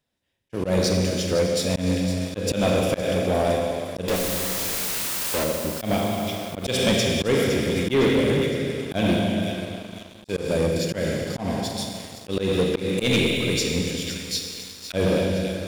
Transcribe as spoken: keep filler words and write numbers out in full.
to raise interest rates, and it's another factor why the debt will come up. I just mentioned briefly that a year ago, only a survey of Australian economists believe there will be any increase in interest rates over